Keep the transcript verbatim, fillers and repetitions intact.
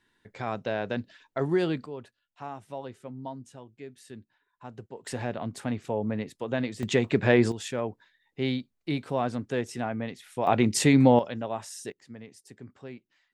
card there. Then a really good half volley from Montel Gibson had the Bucks ahead on twenty-four minutes, but then it was the Jacob Hazel show. He equalised on thirty-nine minutes before adding two more in the last six minutes to complete